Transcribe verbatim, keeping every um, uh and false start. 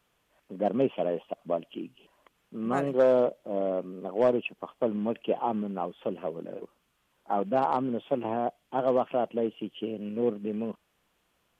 ګرمۍ سره استقبال کیږي. موږ غواړو چې په خپل ملک کې امن او صلح ولرو، او دا امن او صلح هغه وخت راتلی شي چې نور د موږ